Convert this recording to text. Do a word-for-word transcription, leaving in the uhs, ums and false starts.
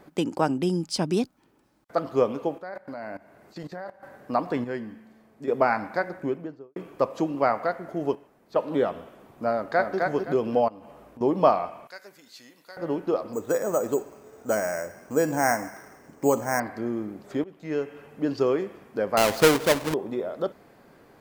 tỉnh Quảng Ninh cho biết. Tăng cường công tác là trinh sát, nắm tình hình địa bàn các tuyến biên giới, tập trung vào các khu vực trọng điểm là các khu vực đường mòn, lối mở, các vị trí các đối tượng mà dễ lợi dụng để lên hàng, tuồn hàng từ phía bên kia biên giới để vào sâu trong cái nội địa đất.